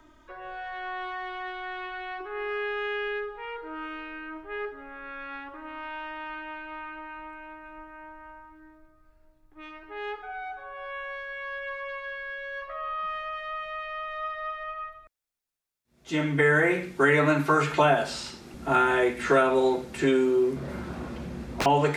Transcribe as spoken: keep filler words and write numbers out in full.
Jim Barry, Radioman First Class. I travel to all the